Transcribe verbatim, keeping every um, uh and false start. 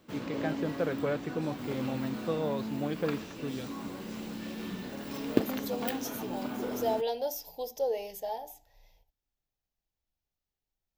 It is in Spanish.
¿Y qué canción te recuerda así como que momentos muy felices tuyos? Son muchísimas. O sea, hablando justo de esas,